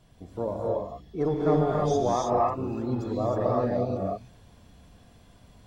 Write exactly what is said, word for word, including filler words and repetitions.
For it'll come for a while after it reads without hanging.